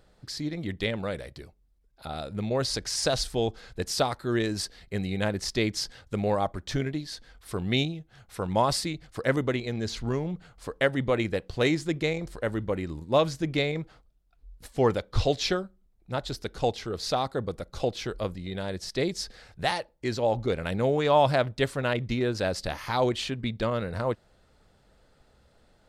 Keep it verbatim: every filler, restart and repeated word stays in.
Succeeding? You're damn right I do. Uh, the more successful that soccer is in the United States, the more opportunities for me, for Mossy, for everybody in this room, for everybody that plays the game, for everybody who loves the game, for the culture, not just the culture of soccer, but the culture of the United States. That is all good. And I know we all have different ideas as to how it should be done and how it